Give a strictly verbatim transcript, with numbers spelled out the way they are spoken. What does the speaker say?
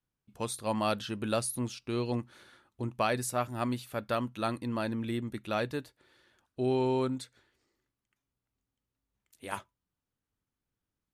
posttraumatische Belastungsstörung. Und beide Sachen haben mich verdammt lang in meinem Leben begleitet. Und ja,